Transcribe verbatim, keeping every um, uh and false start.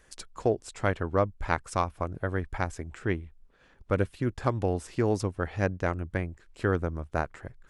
Colts try to rub packs off on every passing tree, but a few tumbles heels over head down a bank cure them of that trick.